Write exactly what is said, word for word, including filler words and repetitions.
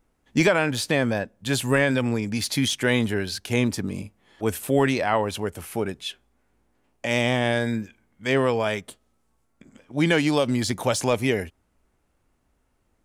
You got to understand that just randomly, these two strangers came to me with forty hours worth of footage. And they were like, we know you love music, Questlove here.